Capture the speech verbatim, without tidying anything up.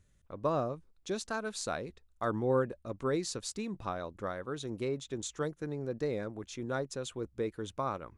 Above, just out of sight, are moored a brace of steam pile drivers engaged in strengthening the dam which unites us with Baker's Bottom.